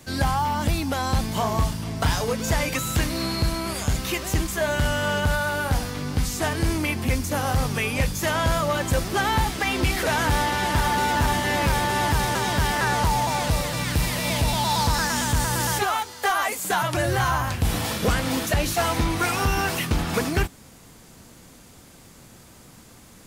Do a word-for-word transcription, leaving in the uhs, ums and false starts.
รอให้มาพอแต่ว่าใจก็ซึ้งคิดถึงเธอฉันมีเพียงเธอไม่อยากเจอว่าจะเพลิดไม่มีใครชอบตายสาเวลาวันใจชำรุดมนุษย์